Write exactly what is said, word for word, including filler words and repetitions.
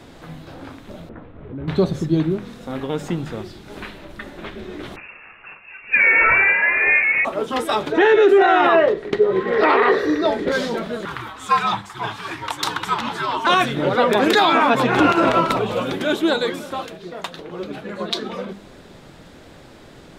La victoire, ça fait bien dur. C'est un grand signe, ça. Bien joué, Alex.